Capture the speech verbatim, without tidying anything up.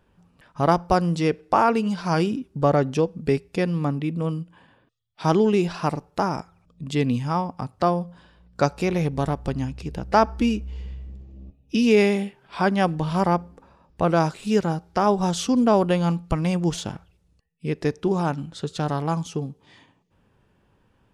Harapan je paling hai bara job beken mandinon haluli harta je nihau atau kakeleh bara penyakit. Tapi iye hanya berharap pada akhirat tahu hasundau dengan penebusa, yaitu Tuhan secara langsung.